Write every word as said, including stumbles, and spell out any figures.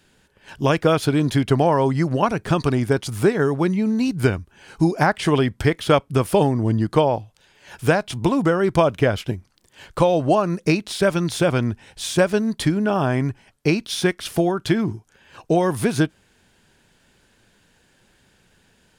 Like us at Into Tomorrow, you want a company that's there when you need them, who actually picks up the phone when you call. That's Blueberry Podcasting. Call one eight seven seven, seven two nine, eight six four two or visit